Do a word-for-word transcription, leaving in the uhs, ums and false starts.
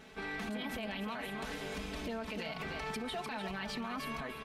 いちねん生がいます。というわけで自己紹介お願いします。はい、